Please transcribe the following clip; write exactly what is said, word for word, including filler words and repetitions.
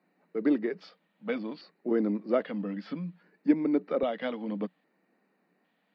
በቢል ጌትስ ቤዞስ ወይንም ዛከንበርግ ስም የምንጠራ አካል ሆኖ